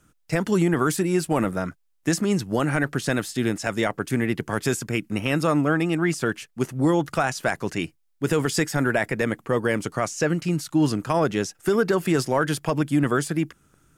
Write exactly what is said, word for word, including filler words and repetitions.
Temple University is one of them. This means one hundred percent of students have the opportunity to participate in hands-on learning and research with world-class faculty. With over six hundred academic programs across seventeen schools and colleges, Philadelphia's largest public university